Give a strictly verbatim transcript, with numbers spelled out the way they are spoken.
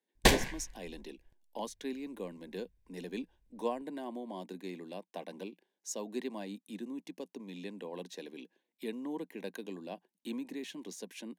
Christmas ഐലൻഡിൽ Australian government നിലവിൽ Guantanamo മാതൃകയിലുള്ള തടങ്കൽ സൗകര്യമായി ഇരുന്നൂറ്റിപ്പത്ത് million dollar ചെലവിൽ എണ്ണൂറ് കിടക്കകളുള്ള ഇമിഗ്രേഷൻ റിസപ്ഷൻ